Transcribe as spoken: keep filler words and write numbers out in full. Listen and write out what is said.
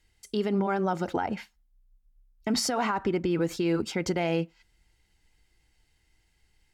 even more in love with life. I'm so happy to be with you here today.